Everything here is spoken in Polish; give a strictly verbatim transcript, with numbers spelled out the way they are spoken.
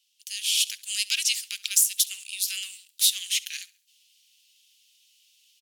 też taką najbardziej chyba klasyczną i uznaną książkę.